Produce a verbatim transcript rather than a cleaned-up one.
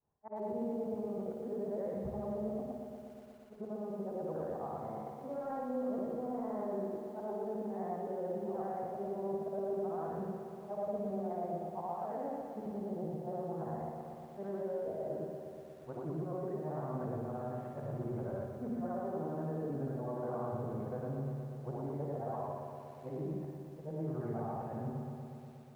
What you get out, it is every option.